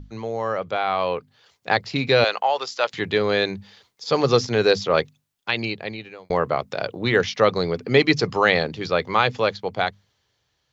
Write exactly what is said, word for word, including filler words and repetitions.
more about Actiga and all the stuff you're doing. Someone's listening to this, they're like, I need I need to know more about that. We are struggling with, maybe it's a brand who's like, my flexible pack